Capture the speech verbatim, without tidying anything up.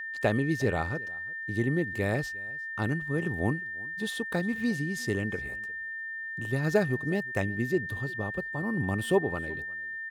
تمہِ وِزِ راحت ییٚلہ مےٚ گیس انن وٲلۍ ووٚن ز سُہ کمہِ وِزِ ییہِ سلنڈر ہٮ۪تھ ، لہذا ہیوٚک مےٚ تمہِ وِزِ دۄہس باپت پنن منصوبہٕ بنٲوتھ۔